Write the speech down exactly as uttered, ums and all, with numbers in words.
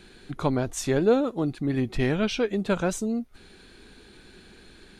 Kommerzielle und militärische Interessen?